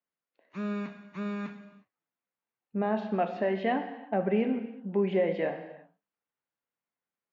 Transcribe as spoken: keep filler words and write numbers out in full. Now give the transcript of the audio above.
Març marceja, abril bogeja.